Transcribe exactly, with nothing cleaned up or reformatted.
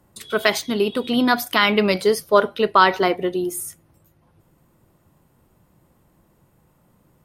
professionally to clean up scanned images for clipart libraries.